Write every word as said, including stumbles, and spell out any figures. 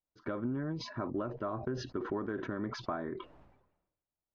Governors have left office before their term expired.